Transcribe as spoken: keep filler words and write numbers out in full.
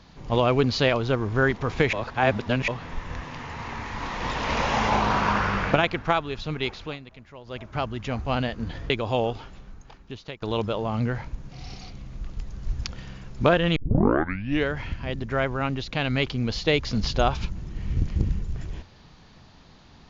Although I wouldn't say I was ever very proficient. I have potential. But I could probably, if somebody explained the controls, I could probably jump on it and dig a hole. Just take a little bit longer. But anyway, for a year, I had to drive around just kind of making mistakes and stuff.